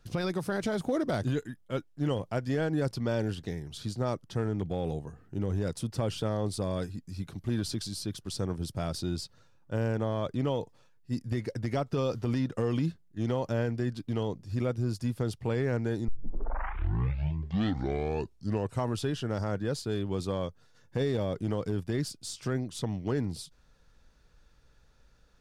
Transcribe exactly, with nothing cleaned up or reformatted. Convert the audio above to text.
He's playing like a franchise quarterback. You, uh, you know, at the end, you have to manage games. He's not turning the ball over. You know, he had two touchdowns. Uh, he, he completed sixty-six percent of his passes. And, uh, you know, he they they got the, the lead early, you know, and they you know he let his defense play. And then, you know, you know a conversation I had yesterday was, uh, hey, uh, you know, if they string some wins,